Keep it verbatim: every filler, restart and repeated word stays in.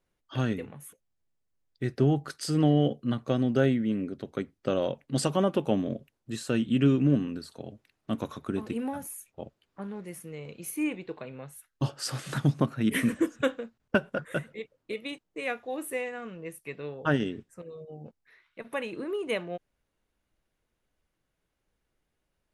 行っはい。てます。え、洞窟の中のダイビングとか行ったら、まあ、魚とかも実際いるもんですか？なんか隠れあ、てきたりいます。とか。あのですね、伊勢海老とかいます。あ、そんなものがいるんですね。え、エビって夜行性なんですけど、はい。その、やっぱり海でも